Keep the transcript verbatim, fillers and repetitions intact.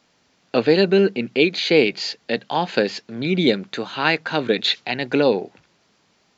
Available in eight shades, it offers medium to high coverage and a glow.